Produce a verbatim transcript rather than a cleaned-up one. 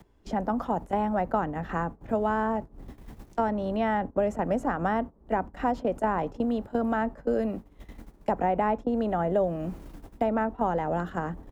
ฉันต้องขอแจ้งไว้ก่อนนะคะเพราะว่าตอนนี้เนี่ยบริษัทไม่สามารถรับค่าใช้จ่ายที่มีเพิ่มมากขึ้นกับรายได้ที่มีน้อยลงได้มากพอแล้วล่ะค่ะ